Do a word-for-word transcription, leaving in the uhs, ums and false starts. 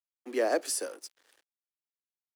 episodes.